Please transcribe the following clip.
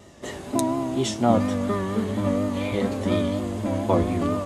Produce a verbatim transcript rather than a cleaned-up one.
is not healthy for you.